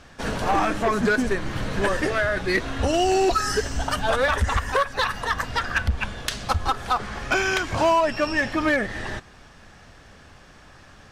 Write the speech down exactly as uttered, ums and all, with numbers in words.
Oh, I found Justin. What? Where are they? Oh! Boy, come here, come here.